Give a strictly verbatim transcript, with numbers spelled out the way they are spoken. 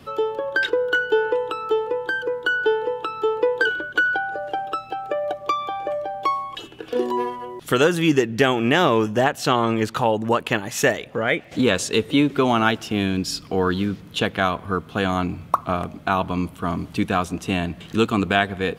For those of you that don't know, that song is called What Can I Say, right? Yes, if you go on iTunes or you check out her Play On uh, album from two thousand ten, you look on the back of it,